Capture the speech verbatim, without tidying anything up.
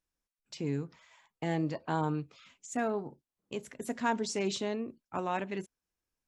too. And um, so it's it's a conversation. A lot of it is